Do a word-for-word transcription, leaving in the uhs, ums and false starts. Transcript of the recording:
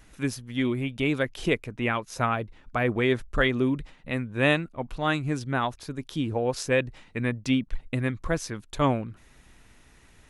this view, he gave a kick at the outside by way of prelude, and then, applying his mouth to the keyhole, said in a deep and impressive tone,